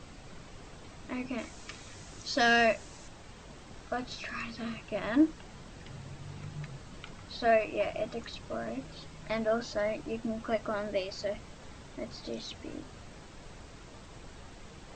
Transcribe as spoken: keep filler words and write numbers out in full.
Okay, so let's try that again. So yeah, it explodes, and also you can click on these. So let's do speed.